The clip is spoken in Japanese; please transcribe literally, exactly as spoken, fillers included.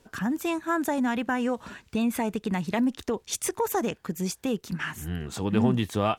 完全犯罪のアリバイを天才的なひらめきとしつこさで崩していきます、うん、そこで本日は